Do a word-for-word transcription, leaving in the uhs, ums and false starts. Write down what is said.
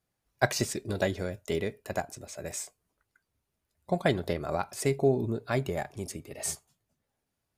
アクシスの代表をやっている多田翼です。今回のテーマは成功を生むアイデアについてです。